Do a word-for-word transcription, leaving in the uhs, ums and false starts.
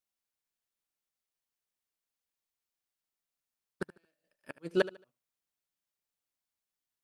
É muito legal.